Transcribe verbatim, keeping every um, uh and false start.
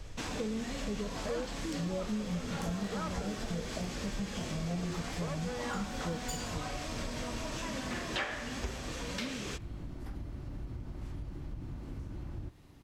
Viele Projekte werden in Zusammenarbeit mit örtlichen Vereinen geplant und durchgeführt.